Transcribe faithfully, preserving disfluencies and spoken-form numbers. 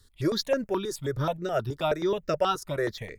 Houston police વિભાગના અધિકારીઓ તપાસ કરે છે.